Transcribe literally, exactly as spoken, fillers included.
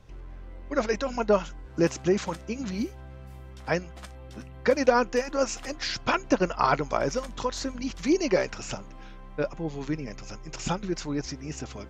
Oder vielleicht doch mal das Let's Play von Ingwie. Ein Kandidat der etwas entspannteren Art und Weise und trotzdem nicht weniger interessant. Äh, apropos weniger interessant. Interessant wird es wohl jetzt die nächste Folge.